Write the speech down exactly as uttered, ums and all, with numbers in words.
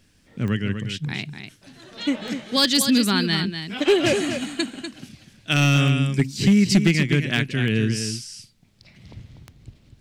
A regular, a regular question. All right, all right. We'll just we'll move, just on, move on then. um, the key, the key to being to a good, good actor, actor is